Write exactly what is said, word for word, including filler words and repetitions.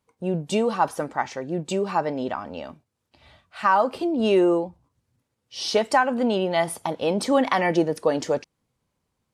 you do have some pressure. You do have a need on you. How can you shift out of the neediness and into an energy that's going to attract?